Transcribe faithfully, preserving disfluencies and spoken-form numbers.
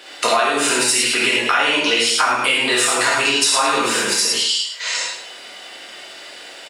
dreiundfünfzig beginnt eigentlich am Ende von Kapitel zweiundfünfzig.